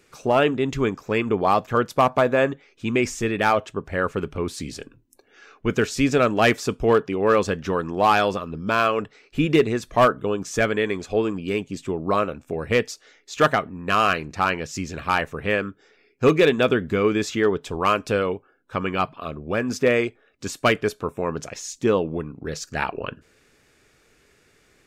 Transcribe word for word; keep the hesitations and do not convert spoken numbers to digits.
climbed into and claimed a wildcard spot by then, he may sit it out to prepare for the postseason. With their season on life support, the Orioles had Jordan Lyles on the mound. He did his part going seven innings, holding the Yankees to a run on four hits, struck out nine, tying a season high for him. He'll get another go this year with Toronto coming up on Wednesday. Despite this performance, I still wouldn't risk that one.